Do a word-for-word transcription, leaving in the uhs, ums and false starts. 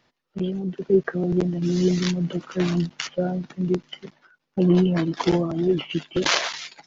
iyi modoka ikaba igenda nk'izindi modoka zisanzwe ndetse umwihariko wayo ifite